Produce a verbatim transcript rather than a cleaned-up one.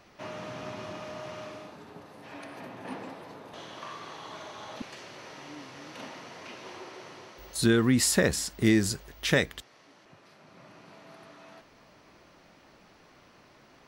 The recess is checked.